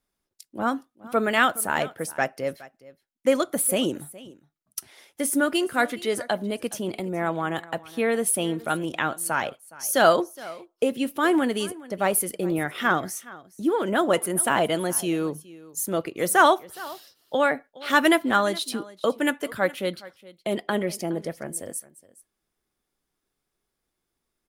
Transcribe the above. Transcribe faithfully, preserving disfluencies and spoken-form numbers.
Well, from an outside perspective, they look the same. The smoking cartridges of nicotine and marijuana appear the same from the outside. So, if you find one of these devices in your house, you won't know what's inside unless you smoke it yourself or have enough knowledge to open up the cartridge and understand the differences.